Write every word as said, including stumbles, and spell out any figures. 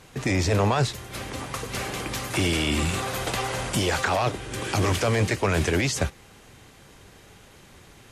Te dice no más y, y acaba abruptamente con la entrevista.